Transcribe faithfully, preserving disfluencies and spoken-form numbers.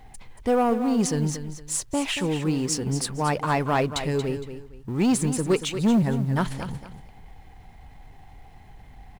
There are reasons, special reasons, why I ride Towie, reasons of which you know nothing.